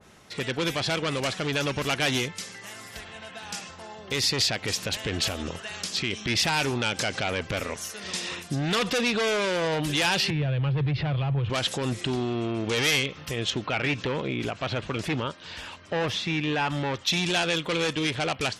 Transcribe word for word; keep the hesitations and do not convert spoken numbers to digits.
que te puede pasar cuando vas caminando por la calle es esa que estás pensando. Sí, pisar una caca de perro. No te digo ya si además de pisarla pues vas con tu bebé en su carrito y la pasas por encima, o si la mochila del cole de tu hija la aplastas